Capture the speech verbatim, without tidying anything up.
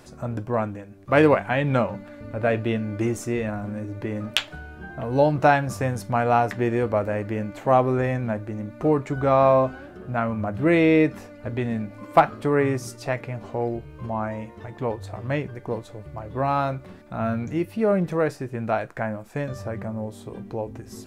and the branding. By the way, I know that I've been busy and it's been a long time since my last video, but I've been traveling. I've been in Portugal, now in Madrid. I've been in factories checking how my, my clothes are made, the clothes of my brand. And if you're interested in that kind of things, I can also upload this